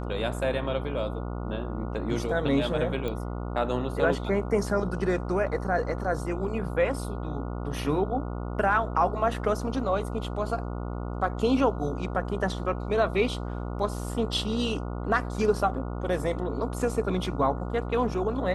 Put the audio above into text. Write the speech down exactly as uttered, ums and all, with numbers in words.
E a série é maravilhosa, né? E o jogo também é maravilhoso. Né? Cada um no seu Eu lugar. Acho que a intenção do diretor é, tra- é trazer o universo do, do jogo pra algo mais próximo de nós, que a gente possa, pra quem jogou e pra quem tá assistindo pela primeira vez, possa se sentir naquilo, sabe? Por exemplo, não precisa ser totalmente igual, porque é porque um jogo não é